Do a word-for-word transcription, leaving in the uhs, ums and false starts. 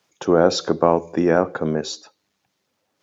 To ask about the alchemist.